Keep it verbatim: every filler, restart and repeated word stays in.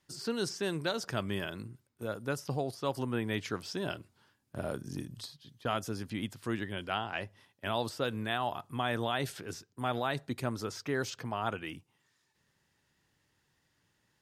As soon as sin does come in, uh, that's the whole self-limiting nature of sin. Uh, God says, if you eat the fruit, you're going to die. And all of a sudden now my life is my life becomes a scarce commodity.